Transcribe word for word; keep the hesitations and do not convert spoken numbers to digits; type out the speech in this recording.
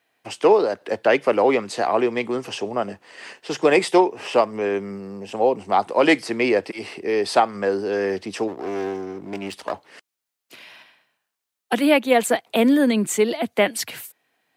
forstået, at, at der ikke var lovhjemmel til at aflive mink uden for zonerne, så skulle han ikke stå som, øh, som ordensmagt og legitimere det øh, sammen med øh, de to øh, ministre. Og det her giver altså anledning til, at Dansk